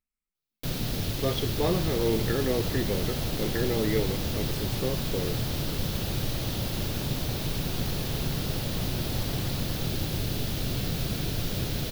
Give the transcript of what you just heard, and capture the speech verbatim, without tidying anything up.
Bhaisig beannaithe ón Aernáil Príobháideach an Aernáil Dheonach agus an Stát Chórais.